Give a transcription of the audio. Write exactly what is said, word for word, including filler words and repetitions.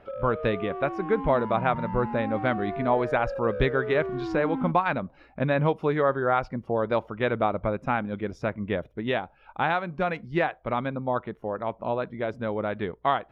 birthday gift. That's the good part about having a birthday in November. You can always ask for a bigger gift and just say, we'll combine them. And then hopefully whoever you're asking for, they'll forget about it by the time and you'll get a second gift. But yeah, I haven't done it yet, but I'm in the market for it. I'll, I'll let you guys know what I do. All right.